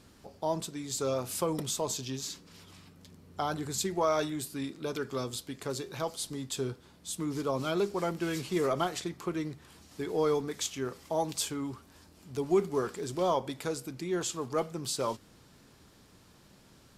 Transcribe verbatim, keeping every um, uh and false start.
onto these uh, foam sausages, and you can see why I use the leather gloves, because it helps me to smooth it on. Now look what I'm doing here. I'm actually putting the oil mixture onto the woodwork as well, because the deer sort of rub themselves.